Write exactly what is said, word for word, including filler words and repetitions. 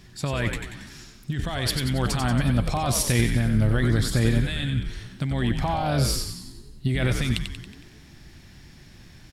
So, so like, like you probably spend more time in the pause state than the regular state, and then the more you pause, you got to think